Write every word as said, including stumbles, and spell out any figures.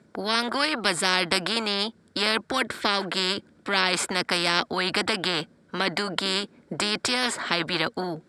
Wangoi ꯕꯖꯥꯔꯗꯒꯤꯅꯤ airport ꯐꯥꯎꯒꯤ ꯄ꯭ꯔꯥꯏꯁꯅ ꯀꯌꯥ ꯑꯣꯏꯒꯗꯒꯦ ꯃꯗꯨꯒꯤ ꯗꯤꯇꯦꯜꯁ ꯍꯥꯏꯕꯤꯔꯛꯎ꯫